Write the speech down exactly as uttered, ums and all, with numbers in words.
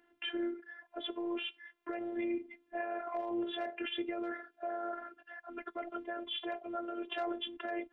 to, I suppose, bring the uh, all the sectors together uh, and the commitment then to stepping into the challenging time